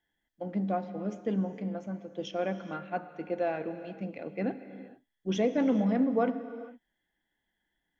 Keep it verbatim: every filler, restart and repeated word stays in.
ممكن تقعد في هوستل، ممكن مثلا تتشارك مع حد كده روم ميتنج او كده. وشايفه انه مهم برضه.